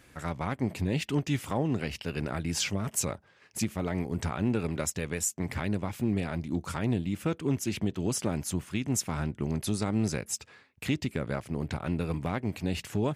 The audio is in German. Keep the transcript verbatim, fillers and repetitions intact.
Sarah Wagenknecht und die Frauenrechtlerin Alice Schwarzer. Sie verlangen unter anderem, dass der Westen keine Waffen mehr an die Ukraine liefert und sich mit Russland zu Friedensverhandlungen zusammensetzt. Kritiker werfen unter anderem Wagenknecht vor,